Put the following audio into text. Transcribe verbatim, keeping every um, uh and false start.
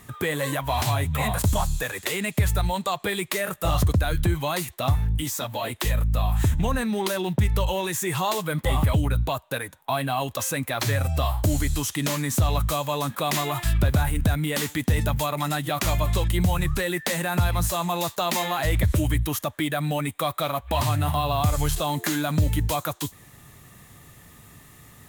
pelejä vaan aikaa. Entäs patterit, ei ne kestä montaa pelikertaa. Kun täytyy vaihtaa, isä vai kertaa. Monen mun lellun pito olisi halvempaa, eikä uudet patterit aina auta senkään vertaa. Kuvituskin on niin salakaavallan kamala, tai vähintään mielipiteitä varmana jakava. Toki moni peli tehdään aivan samalla tavalla, eikä kuvitusta pidä moni kakara pahana. Ala-arvoista on kyllä muukin pakattu.